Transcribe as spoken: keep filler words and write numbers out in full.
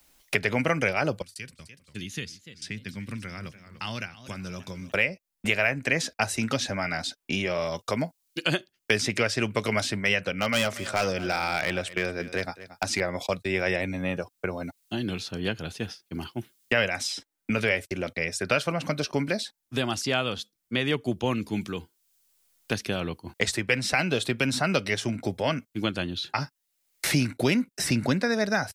Que te compra un regalo, por cierto. ¿Qué dices? Sí, te compra un regalo. Ahora, cuando lo compré, llegará en tres a cinco semanas. Y yo, ¿cómo? Pensé que iba a ser un poco más inmediato. No me había fijado en, la, en los periodos de entrega. Así que a lo mejor te llega ya en enero, pero bueno. Ay, no lo sabía, gracias. Qué majo. Ya verás. No te voy a decir lo que es. De todas formas, ¿cuántos cumples? Demasiados. Medio cupón cumplo. Te has quedado loco. Estoy pensando, estoy pensando que es un cupón. cincuenta años. Ah, cincuenta, cincuenta de verdad.